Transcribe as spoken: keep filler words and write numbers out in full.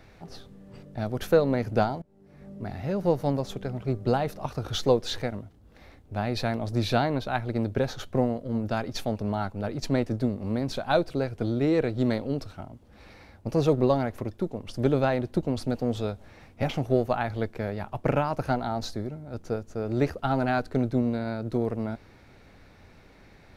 Er wordt veel mee gedaan, maar heel veel van dat soort technologie blijft achter gesloten schermen. Wij zijn als designers eigenlijk in de bres gesprongen om daar iets van te maken, om daar iets mee te doen, om mensen uit te leggen, te leren hiermee om te gaan. Want dat is ook belangrijk voor de toekomst. Willen wij in de toekomst met onze hersengolven eigenlijk uh, ja, apparaten gaan aansturen, het, het uh, licht aan en uit kunnen doen uh, door een... Uh,